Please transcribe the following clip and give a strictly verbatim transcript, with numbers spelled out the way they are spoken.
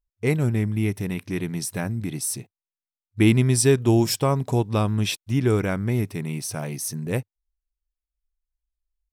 en önemli yeteneklerimizden birisi. Beynimize doğuştan kodlanmış dil öğrenme yeteneği sayesinde